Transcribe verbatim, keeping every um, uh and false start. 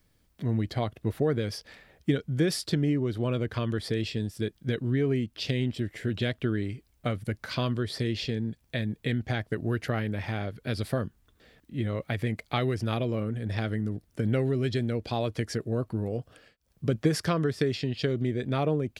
when we talked before this, you know, this to me was one of the conversations that that really changed the trajectory of the conversation and impact that we're trying to have as a firm. You know, I think I was not alone in having the, the no religion, no politics at work rule. But this conversation showed me that not only